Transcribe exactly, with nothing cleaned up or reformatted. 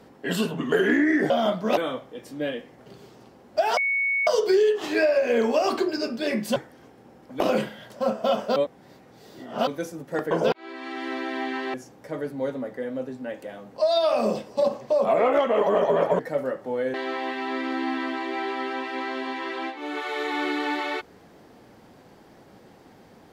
Is it me? Uh, bro. No, it's me. L B J! Welcome to the big time. No. oh, oh, this is the perfect. This covers more than my grandmother's nightgown. Oh! Cover up, boys.